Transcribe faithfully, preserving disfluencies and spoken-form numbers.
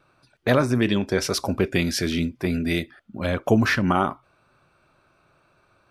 elas deveriam ter essas competências de entender é, como chamar